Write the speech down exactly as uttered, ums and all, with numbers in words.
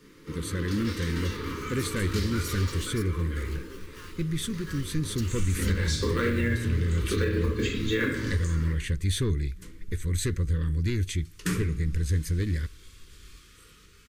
indossare il mantello, restai per un istante solo con lei. Ebbi subito un senso un po' differente della nostra relazione. Eravamo lasciati soli e forse potevamo dirci quello che in presenza degli altri